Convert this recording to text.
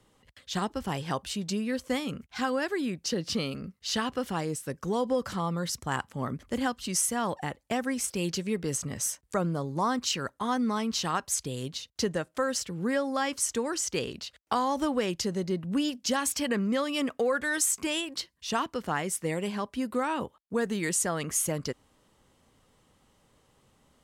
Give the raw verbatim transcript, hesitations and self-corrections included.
Shopify helps you do your thing, however you cha-ching. Shopify is the global commerce platform that helps you sell at every stage of your business. From the launch your online shop stage to the first real-life store stage, all the way to the did we just hit a million orders stage. Shopify's there to help you grow. Whether you're selling scented